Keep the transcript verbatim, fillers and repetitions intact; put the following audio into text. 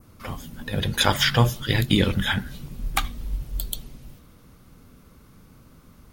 der mit dem Kraftstoff reagieren kann.